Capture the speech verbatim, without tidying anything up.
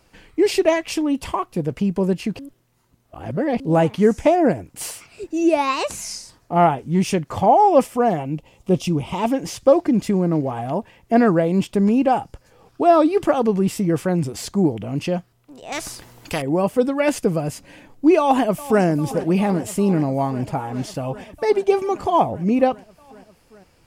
You should actually talk to the people that you can. Like yes. your parents. Yes. All right. You should call a friend that you haven't spoken to in a while and arrange to meet up. Well, you probably see your friends at school, don't you? Yes. Okay, well, for the rest of us, we all have friends that we haven't seen in a long time, so maybe give them a call. Meet up.